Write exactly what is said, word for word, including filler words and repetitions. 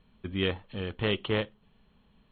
diye e, P K